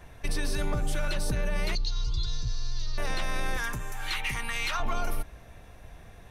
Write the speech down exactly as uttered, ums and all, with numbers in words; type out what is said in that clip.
Bitches in my trailer said they ain't got a man, and they all brought a